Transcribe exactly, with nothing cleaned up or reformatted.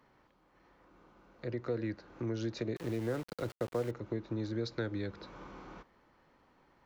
риколит мы жители элемент откопали какой то неизвестный объект